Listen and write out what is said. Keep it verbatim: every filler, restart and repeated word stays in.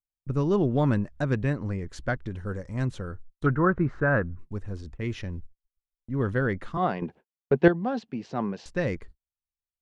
but the little woman evidently expected her to answer, so Dorothy said, with hesitation, "You are very kind, but there must be some mistake.